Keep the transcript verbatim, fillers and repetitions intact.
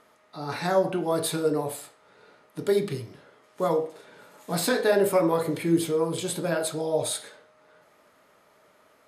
Uh, how do I turn off the beeping? Well, I sat down in front of my computer and I was just about to ask